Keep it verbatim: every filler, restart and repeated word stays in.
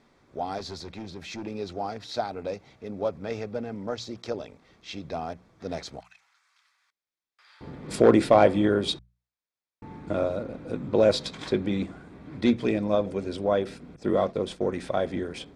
Wise is accused of shooting his wife Saturday in what may have been a mercy killing. She died the next morning. forty-five years, uh, blessed to be deeply in love with his wife throughout those forty-five years.